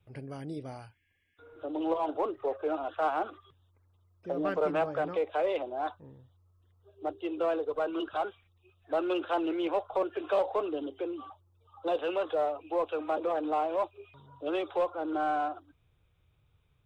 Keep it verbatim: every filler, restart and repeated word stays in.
ธันวานี่ว่าถ้ามึงลองพ้นพวกเครื่องอาสาหั่นแต่มันประนับการแก้ไขหั่นนะมันกินดอยแล้วก็บ้านเมืองคันบ้านเมืองคันนี่มีหกคนเป็นเก้าคนเดี๋ยวนี้เป็นหลายถึงมันก็บวกถึงบ้านดอยหลายโอ้แล้วนี่พวกอันน่ะ